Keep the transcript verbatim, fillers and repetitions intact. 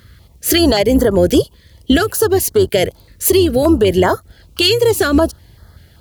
Shri Narendra Modi, Lok Sabha speaker Shri Om Birla, కేంద్ర సామాజిక